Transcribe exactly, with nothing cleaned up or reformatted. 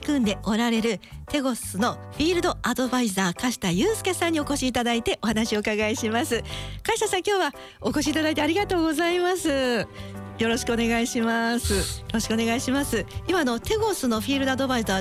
組んでおられるテゴスのフィールドアドバイザー樫田祐介さんにお越しいただいてお話をお伺いします。樫田さん、今日はお越しいただいてありがとうございます。よろしくお願いします。よろしくお願いします。今のテゴスのフィールドアドバイザー